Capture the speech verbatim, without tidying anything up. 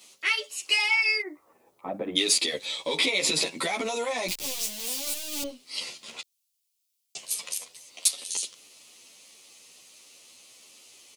I'm scared. I bet he is scared. Okay, assistant, grab another egg.